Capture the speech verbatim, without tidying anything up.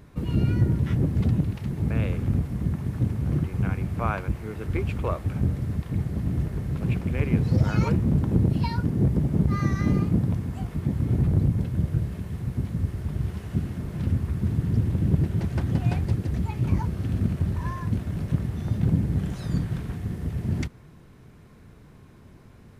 May nineteen ninety-five, and here's a beach club. A bunch of Canadians, apparently.